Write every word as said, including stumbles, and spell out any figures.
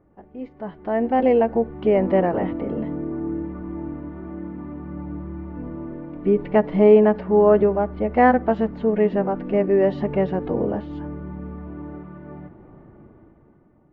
Istahtain välillä kukkien terälehdille. Pitkät heinät huojuvat ja kärpäset surisevat kevyessä kesätuulessa.